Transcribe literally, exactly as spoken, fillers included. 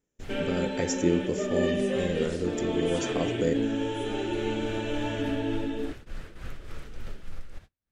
but I still performed, and I don't think it was half bad.